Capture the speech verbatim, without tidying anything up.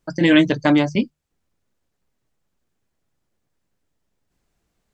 ¿Has tenido un intercambio así?